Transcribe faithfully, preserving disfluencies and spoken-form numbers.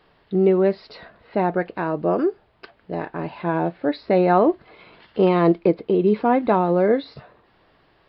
newest fabric album that I have for sale, and it's eighty-five dollars.